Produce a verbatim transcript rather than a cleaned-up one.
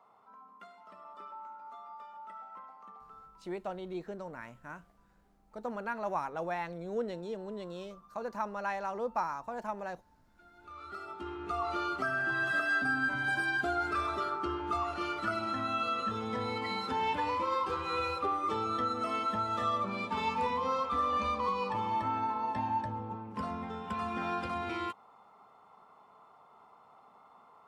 ชีวิตตอนนี้ดีขึ้นตรงไหนฮะก็ต้องมานั่งระหวาดระแวงอย่างงู้นอย่างนี้อย่างงู้นอย่างนี้เขาจะทำอะไรเราหรือเปล่าเขาจะทำอะไร